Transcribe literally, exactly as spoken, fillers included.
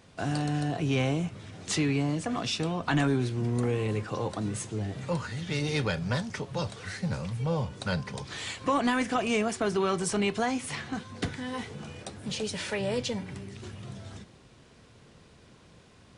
Uh, a year, two years, I'm not sure. I know he was really cut up when they split. Oh, he, he went mental. Well, you know, more mental. But now he's got you, I suppose the world's a sunnier place. uh, and she's a free agent.